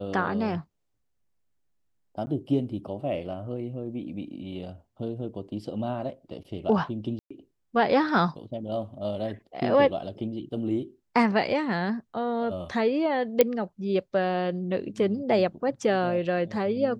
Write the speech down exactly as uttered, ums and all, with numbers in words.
Có Ờ, nào. Thám Tử Kiên thì có vẻ là hơi hơi bị bị ờ, hơi hơi có tí sợ ma đấy, tại thể loại Ủa, phim kinh dị. vậy á hả? Cậu xem được không? Ở đây phim thể Ủa, loại là kinh dị tâm lý. à vậy á hả? Ờ, Ờ, thấy ờ, Đinh Ngọc Diệp ờ, nữ chính đẹp quá trời, rồi ờ, thấy ờ,